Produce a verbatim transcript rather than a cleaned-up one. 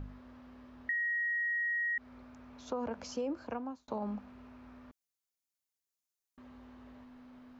сорок семь хромосом